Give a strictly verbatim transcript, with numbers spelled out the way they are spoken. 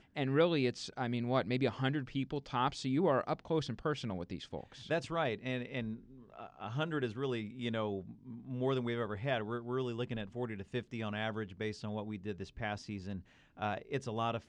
And really, it's, I mean, what, maybe one hundred people tops? So you are up close and personal with these folks. That's right. And and one hundred is really, you know, more than we've ever had. We're, we're really looking at forty to fifty on average based on what we did this past season. Uh, it's a lot of